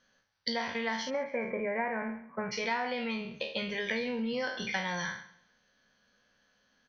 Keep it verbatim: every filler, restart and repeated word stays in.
Las relaciones se deterioraron considerablemente entre el Reino Unido y Canadá.